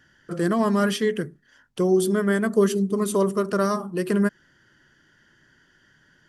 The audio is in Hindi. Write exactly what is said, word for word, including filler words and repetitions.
करते हैं ना वो हमारी शीट। तो उसमें मैं ना क्वेश्चन तो मैं सॉल्व करता रहा, लेकिन मैं